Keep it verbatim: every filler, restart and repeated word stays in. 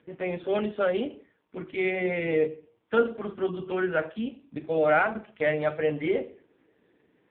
Você pensou nisso aí, porque tanto para os produtores aqui de Colorado, que querem aprender,